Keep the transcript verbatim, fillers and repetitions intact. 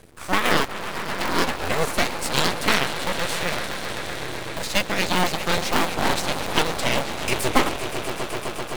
crap. Perfect. The super is always a fun show for us to come to. It's a